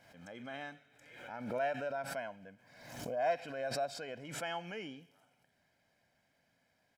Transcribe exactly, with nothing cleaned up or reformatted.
him. Amen. I'm glad that I found him. Well, actually, as I said, he found me.